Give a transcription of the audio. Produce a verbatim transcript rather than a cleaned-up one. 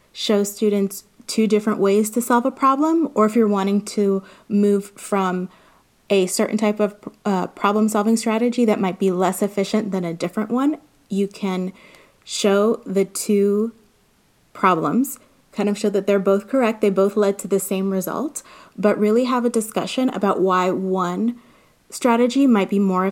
show students two different ways to solve a problem, or if you're wanting to move from a certain type of uh, problem-solving strategy that might be less efficient than a different one, you can show the two problems, kind of show that they're both correct, they both led to the same result, but really have a discussion about why one strategy might be more